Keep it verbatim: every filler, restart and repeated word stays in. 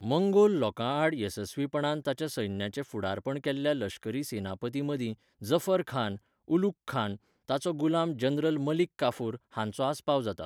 Mongol लोकांआड येसस्वीपणान ताच्या सैन्याचें फुडारपण केल्ल्या लश्करी सेनापतींमदीं जफर खान, उलुघ खान, ताचो गुलाम जनरल मलिक काफुर हांचो आस्पाव जाता.